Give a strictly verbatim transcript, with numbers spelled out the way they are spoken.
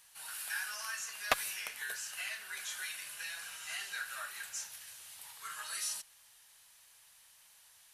analyzing their behaviors and retraining them and their guardians. When relations